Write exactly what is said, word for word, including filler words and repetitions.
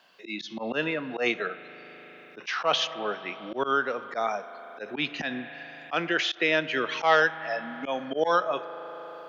these millennium later, the trustworthy Word of God, that we can understand your heart and know more of